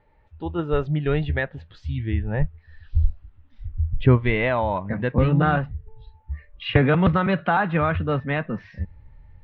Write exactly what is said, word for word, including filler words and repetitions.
todas as milhões de metas possíveis, né? Deixa eu ver, é, ó. Ainda tem... na... Chegamos na metade, eu acho, das metas.